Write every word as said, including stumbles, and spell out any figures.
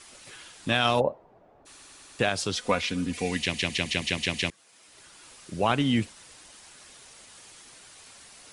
Now, to ask this question before we jump, jump, jump, jump, jump, jump, jump. Why do you